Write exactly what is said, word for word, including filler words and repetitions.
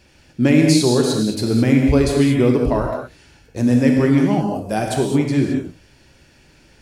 main source and the, to the main place where you go, the park, and then they bring you home. That's what we do.